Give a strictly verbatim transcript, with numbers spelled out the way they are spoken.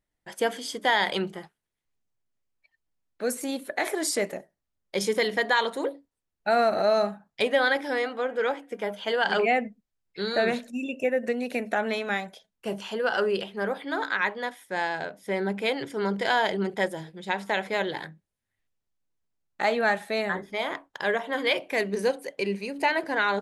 رحتيها في الشتاء امتى؟ بصي في اخر الشتاء. الشتاء اللي فات ده على طول؟ اه اه. ايه ده، وانا كمان برضو رحت، كانت حلوة قوي. بجد. طب امم احكي لي كده الدنيا كانت عامله ايه معاكي؟ كانت حلوة قوي. احنا رحنا قعدنا في في مكان في منطقة المنتزه، مش عارفة تعرفيها ولا لا؟ ايوه عارفاها. عارفاه. رحنا هناك، كان بالظبط الفيو بتاعنا كان على